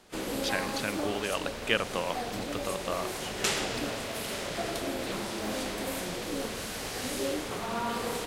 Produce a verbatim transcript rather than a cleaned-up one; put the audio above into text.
sen, sen kuulijalle kertoo, mutta tota...